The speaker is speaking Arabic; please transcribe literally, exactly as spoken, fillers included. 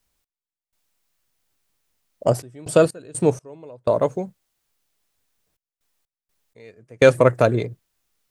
اصل في مسلسل اسمه فروم، لو تعرفه. إيه، انت كده اتفرجت عليه؟